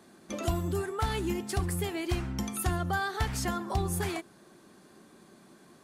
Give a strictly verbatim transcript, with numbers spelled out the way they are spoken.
Dondurmayı çok severim, sabah akşam olsa yeter.